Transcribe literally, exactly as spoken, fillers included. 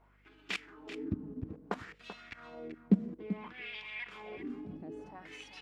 Test, test.